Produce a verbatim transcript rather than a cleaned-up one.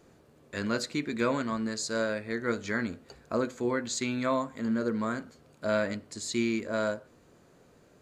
And let's keep it going on this uh, hair growth journey. I look forward to seeing y'all in another month uh, and to see uh,